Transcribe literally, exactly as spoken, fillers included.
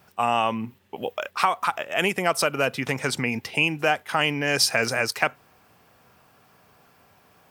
Um, how, how anything outside of that do you think has maintained that kindness, has has kept